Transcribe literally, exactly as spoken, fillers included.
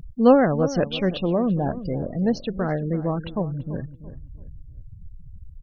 Laura was at church alone that day, and Mister Brierly walked home with her.